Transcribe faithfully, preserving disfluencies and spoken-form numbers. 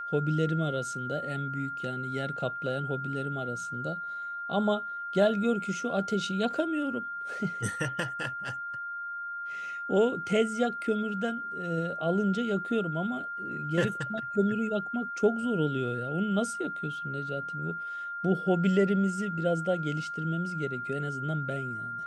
Hobilerim arasında en büyük, yani yer kaplayan hobilerim arasında. Ama gel gör ki şu ateşi yakamıyorum. O tez yak kömürden e, alınca yakıyorum ama e, geri kalan kömürü yakmak çok zor oluyor ya. Onu nasıl yakıyorsun Necati? Bu bu hobilerimizi biraz daha geliştirmemiz gerekiyor. En azından ben yani.